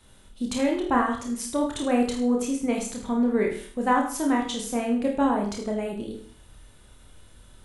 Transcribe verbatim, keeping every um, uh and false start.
He turned about and stalked away towards his nest upon the roof, without so much as saying good-bye to the lady.